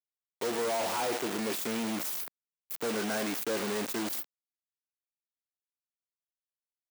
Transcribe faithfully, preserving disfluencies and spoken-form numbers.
Overall height of the machines, one hundred ninety-seven inches.